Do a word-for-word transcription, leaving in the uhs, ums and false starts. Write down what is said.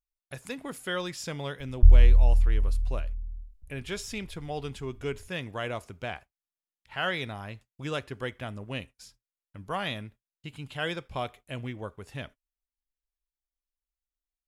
I think we're fairly similar in the way all three of us play, and it just seemed to mold into a good thing right off the bat. Harry and I, we like to break down the wings, and Brian, he can carry the puck and we work with him.